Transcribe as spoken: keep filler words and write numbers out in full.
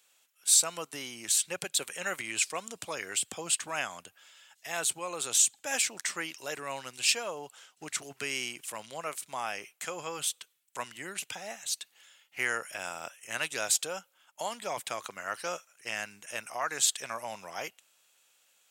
some of the snippets of interviews from the players post-round, as well as a special treat later on in the show, which will be from one of my co-hosts from years past here uh, in Augusta on Golf Talk America, and an artist in her own right.